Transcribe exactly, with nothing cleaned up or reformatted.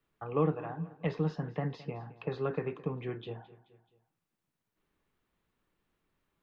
En l'ordre, és la sentència, que és la que dicta un jutge.